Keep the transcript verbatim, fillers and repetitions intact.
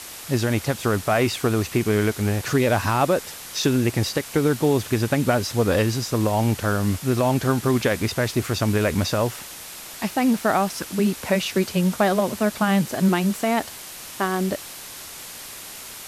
Is there any tips or advice for those people who are looking to create a habit so that they can stick to their goals? Because I think that's what it is. It's the long-term, the long-term project, especially for somebody like myself. I think for us, we push routine quite a lot with our clients and mindset. And